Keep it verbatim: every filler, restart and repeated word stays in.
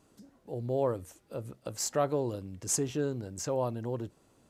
or more of, of, of struggle and decision and so on in order